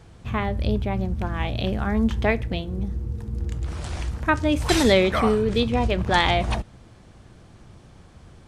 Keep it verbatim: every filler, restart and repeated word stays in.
have a dragonfly, a orange dartwing. Probably similar to the dragonfly.